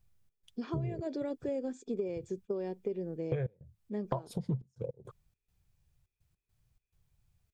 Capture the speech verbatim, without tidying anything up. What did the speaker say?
母親がドラクエが好きでずっとやってるので、ええ、なんか、あ、そうなんですか。